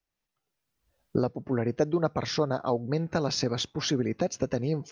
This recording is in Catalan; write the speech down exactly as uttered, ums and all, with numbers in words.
La popularitat d'una persona augmenta les seves possibilitats de tenir influència.